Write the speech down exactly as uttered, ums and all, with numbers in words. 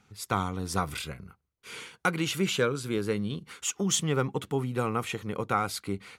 stále zavřen. A když vyšel z vězení, s úsměvem odpovídal na všechny otázky,